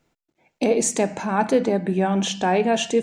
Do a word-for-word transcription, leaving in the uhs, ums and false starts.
Er ist der Pate der Björn-Steiger-Stiftung